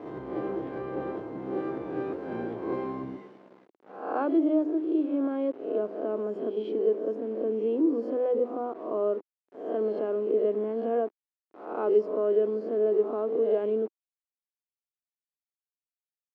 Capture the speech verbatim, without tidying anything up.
काबिज़ रियासत की हिमायत याफ्ता मजहबी शिद्दत पसंद तंजीम मुसल्लह दिफा और सरमाचारों के दरमियान झड़प। काबिज़ फौज और मुसल्लह दिफा को जानी